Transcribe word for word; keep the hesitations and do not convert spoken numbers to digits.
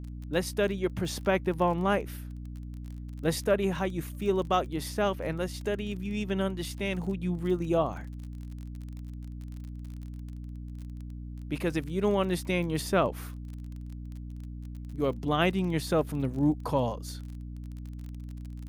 Let's study your perspective on life. Let's study how you feel about yourself, and let's study if you even understand who you really are. Because if you don't understand yourself, you are blinding yourself from the root cause.